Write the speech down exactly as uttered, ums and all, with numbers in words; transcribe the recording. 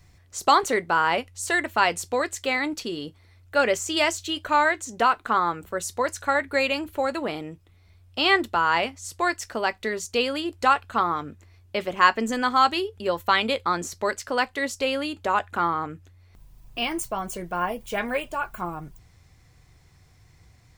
Sponsored by Certified Sports Guarantee. Go to c s g cards dot com for sports card grading for the win. And by sports collectors daily dot com. If it happens in the hobby, you'll find it on sports collectors daily dot com. And sponsored by gem rate dot com.